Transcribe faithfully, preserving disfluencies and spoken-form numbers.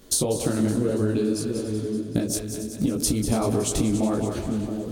Soul tournament, whatever it is, and it's, you know, Team Pal versus Team Mark.